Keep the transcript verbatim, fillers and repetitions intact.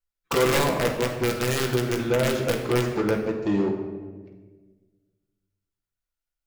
Colin abandonné le village à cause de la météo.